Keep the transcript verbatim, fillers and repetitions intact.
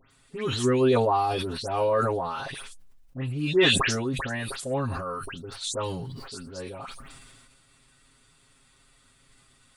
he was really alive as thou art alive. And he did truly transform her to the stones, said Zadok.